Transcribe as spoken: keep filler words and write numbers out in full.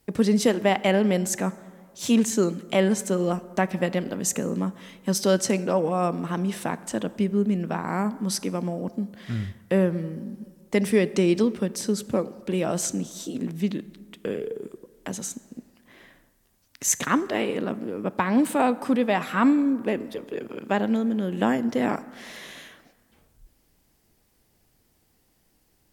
kan potentielt være alle mennesker, hele tiden, alle steder, der kan være dem, der vil skade mig. Jeg har stået og tænkt over, om ham i Fakta, der bippede mine varer, måske var Morten. Mm. Øhm, den fyr, jeg datede på et tidspunkt, blev jeg også sådan helt vildt øh, altså sådan skræmt af, eller var bange for, kunne det være ham? Var der noget med noget løgn der?